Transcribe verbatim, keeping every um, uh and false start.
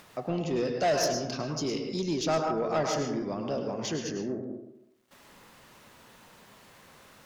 大公爵代行堂姐伊丽莎伯二世女王的王室职务。